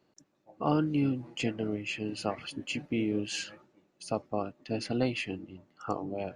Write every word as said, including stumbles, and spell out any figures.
All new generations of G P Us support tessellation in hardware.